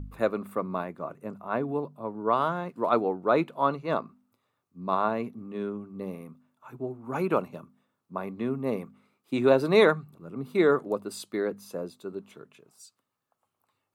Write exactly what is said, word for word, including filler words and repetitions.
heaven from my God, and I will arise, I will write on him my new name. I will write on him my new name. He who has an ear, let him hear what the Spirit says to the churches.